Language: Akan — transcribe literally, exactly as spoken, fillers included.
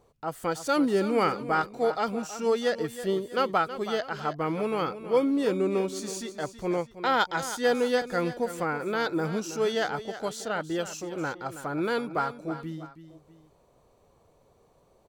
Afahyɛ mmienu a baako ahosuo yɛ efi na baako yɛ ahabammono a wɔn mmienu no sisi ɛpono a aseɛ no yɛ kankofa na n'ahosuo yɛ akokɔsradeɛ so na afanan baako bi.